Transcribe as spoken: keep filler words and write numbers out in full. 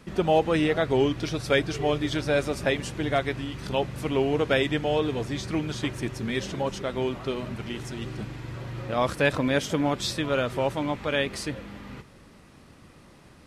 Heute Abend hier gegen Olten schon das zweite Mal in dieser Saison das Heimspiel gegen die knapp verloren, beide Mal. Was ist der Unterschied zum ersten Match gegen Olten im Vergleich zu heute? Ja, ich denke, am ersten Match waren wir von Anfang an bereit gewesen.